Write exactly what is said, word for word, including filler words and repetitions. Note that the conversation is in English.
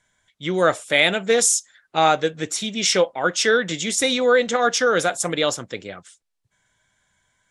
you were a fan of this. Uh, the, the T V show Archer. Did you say you were into Archer, or is that somebody else I'm thinking of?